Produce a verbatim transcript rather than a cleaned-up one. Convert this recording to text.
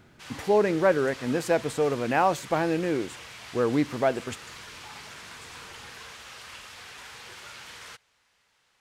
Imploding rhetoric in this episode of Analysis Behind the News, where we provide the perspective.